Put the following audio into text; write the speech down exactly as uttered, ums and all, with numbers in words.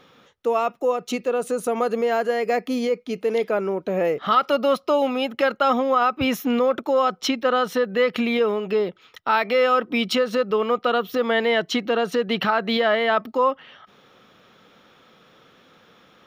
तो आपको अच्छी तरह से समझ में आ जाएगा कि ये कितने का नोट है। हाँ तो दोस्तों, उम्मीद करता हूँ आप इस नोट को अच्छी तरह से देख लिए होंगे। आगे और पीछे से दोनों तरफ से मैंने अच्छी तरह से दिखा दिया है आपको।